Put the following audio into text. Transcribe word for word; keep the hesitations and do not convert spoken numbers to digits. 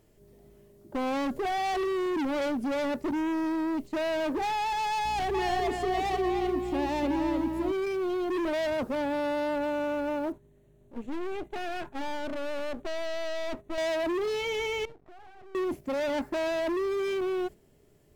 Katalino dziewniczego na sieni pszenicy mnoga, żyta a robotami, strachami.